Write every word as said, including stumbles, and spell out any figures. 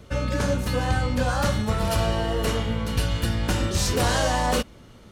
A good friend of mine.